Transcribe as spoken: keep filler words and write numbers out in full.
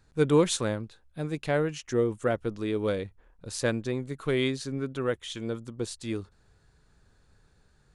The door slammed, and the carriage drove rapidly away, ascending the quays in the direction of the Bastille.